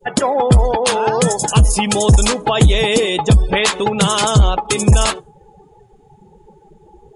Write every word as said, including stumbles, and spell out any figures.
ਅਸੀਂ ਮੌਤ ਨੂੰ ਪਾਈਏ ਜੱਫੇ ਤੂੰ ਨਾ ਤਿੰਨਾ